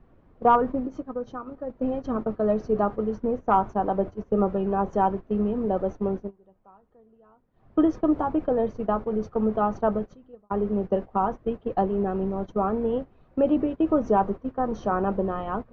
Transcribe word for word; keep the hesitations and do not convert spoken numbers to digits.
रावलपिंडी से खबर शामिल करते हैं, जहां पर कलर सीधा पुलिस ने सात साल बच्ची से मुबैना ज्यादती में मुलव्वस मुलजिम गिरफ्तार कर लिया। पुलिस के मुताबिक कलर सीधा पुलिस को मुतासरा बच्ची के वालिद ने दरख्वास्त दी कि अली नामी नौजवान ने मेरी बेटी को ज्यादती का निशाना बनाया।